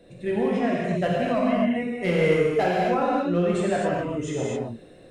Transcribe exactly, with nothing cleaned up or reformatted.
distribuya equitativamente eh, tal cual lo dice la Constitución.